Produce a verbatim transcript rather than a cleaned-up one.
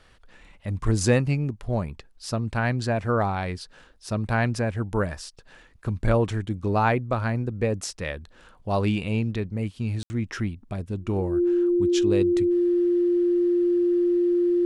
and presenting the point, sometimes at her eyes, sometimes at her breast, compelled her to glide behind the bedstead while he aimed at making his retreat by the door which led to